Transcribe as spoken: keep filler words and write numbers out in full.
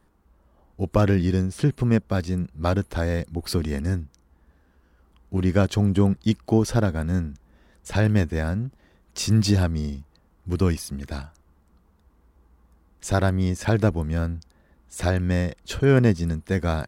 오빠를 잃은 슬픔에 빠진 마르타의 목소리에는 우리가 종종 잊고 살아가는 삶에 대한 진지함이 묻어 있습니다. 사람이 살다 보면 삶에 초연해지는 때가